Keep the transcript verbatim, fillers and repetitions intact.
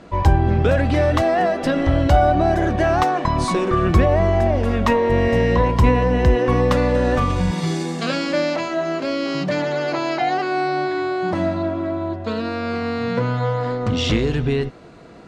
Bir geletin ömürde sürmey bekar. Jer bet